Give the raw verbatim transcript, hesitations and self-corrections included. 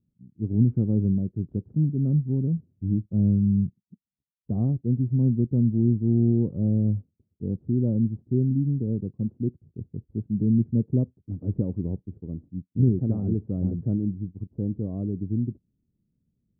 ironischerweise Michael Jackson genannt wurde. Mhm. Ähm, da, denke ich mal, wird dann wohl so äh, der Fehler im System liegen, der, der Konflikt, dass das zwischen denen nicht mehr klappt. Man weiß ja auch überhaupt nicht, woran es liegt. Nee, das kann ja alles sein. Nein. Das kann in diese prozentuale Gewinnbeteiligung